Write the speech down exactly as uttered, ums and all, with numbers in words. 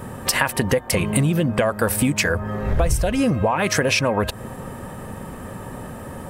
have to dictate an even darker future by studying why traditional retirement